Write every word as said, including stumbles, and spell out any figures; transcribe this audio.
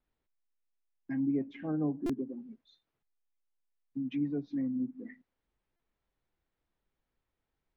and the eternal good of others. In Jesus' name we pray.